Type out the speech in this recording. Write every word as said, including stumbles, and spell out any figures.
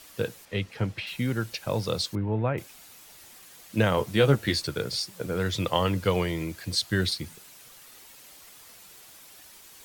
that a computer tells us we will like. Now, the other piece to this, there's an ongoing conspiracy